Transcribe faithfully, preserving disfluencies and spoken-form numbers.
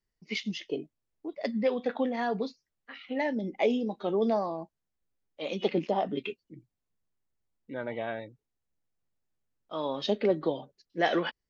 مفيش مشكله. وتقد وتاكلها، بص، احلى من اي مكرونه آه، انت اكلتها قبل كده. لا انا جعان. اه، شكلك جوعت. لا، روح